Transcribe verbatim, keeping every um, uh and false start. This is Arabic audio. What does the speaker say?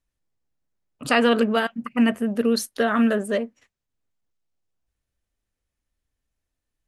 مش عايزة اقولك بقى امتحانات الدروس عاملة ازاي.